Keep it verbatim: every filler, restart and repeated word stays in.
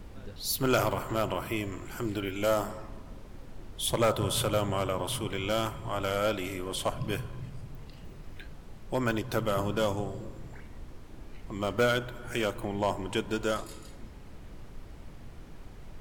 بسم الله الرحمن الرحيم. الحمد لله والصلاة والسلام على رسول الله وعلى آله وصحبه ومن اتبع هداه. أما بعد، حياكم الله مجددا.